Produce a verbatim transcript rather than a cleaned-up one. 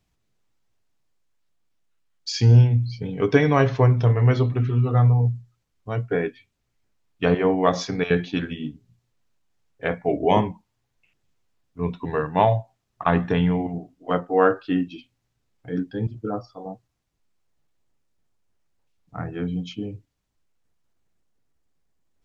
Sim, sim. Eu tenho no iPhone também, mas eu prefiro jogar no, no iPad. E aí eu assinei aquele Apple One junto com o meu irmão. Aí tem o, o Apple Arcade. Aí ele tem de graça lá. Aí a gente